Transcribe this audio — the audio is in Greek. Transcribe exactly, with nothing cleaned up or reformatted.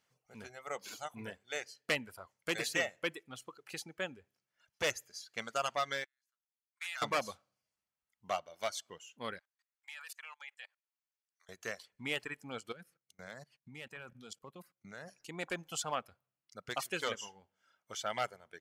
Με ναι. την Ευρώπη δεν θα έχουμε. Ναι. Λες. Πέντε θα έχουμε. Πέντε, πέντε. πέντε. Να σου πω ποιες είναι οι πέντε. Πέστες. Και μετά να πάμε. Μία μπάμπα. Μπάμπα, βασικός. Ωραία. Μία δεύτερη είναι ο Μεϊτέ. Μεϊτέ. Μία τρίτη είναι ο Εσντόεφ. Ναι. Μία τέταρτη είναι ο Σπότοφ. Ναι. Και μία πέμπτη είναι ο Σαμάτα. Αυτές βλέπω εγώ. Ο Σαμάτα να παίξει.